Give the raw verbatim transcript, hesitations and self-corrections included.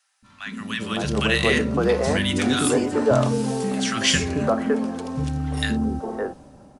Microwave, we just put it in, put it in, ready to go. Ready to go. Instruction. Instruction. Yeah.